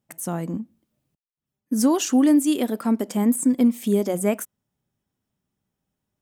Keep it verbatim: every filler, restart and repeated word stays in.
Werkzeugen. So schulen sie ihre Kompetenzen in vier der sechs